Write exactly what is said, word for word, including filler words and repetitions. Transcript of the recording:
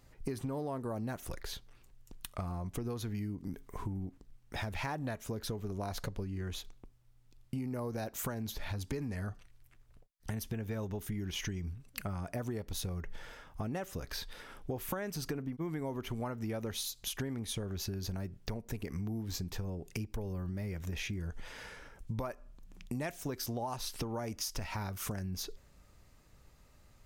is no longer on Netflix. Um, for those of you who have had Netflix over the last couple of years, you know that Friends has been there, and it's been available for you to stream uh, every episode on Netflix. Well, Friends is going to be moving over to one of the other s- streaming services, and I don't think it moves until April or May of this year. But Netflix lost the rights to have Friends